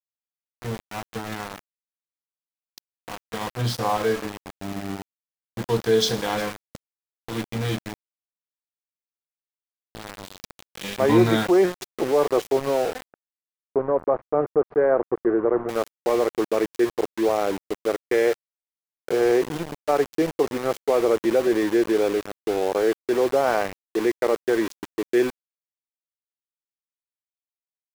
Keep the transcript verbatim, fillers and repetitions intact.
possiamo pensare di, di poter segnare un pochettino di più. Ma io di questo, guarda, sono, sono abbastanza certo che vedremo una squadra col baricentro più alto, perché eh, il baricentro di una squadra, al di là delle idee dell'allenatore, te lo dà anche le caratteristiche del